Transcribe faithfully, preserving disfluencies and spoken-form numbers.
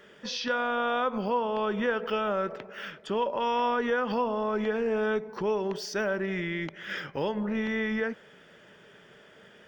شمهای قدر تو آیه های کوثری عمری